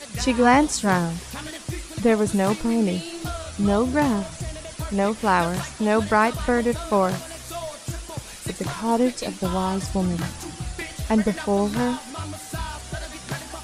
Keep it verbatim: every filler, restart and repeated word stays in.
She glanced round. There was no pony, no grass, no flowers, no bright birded forest, but the cottage of the wise woman, and before her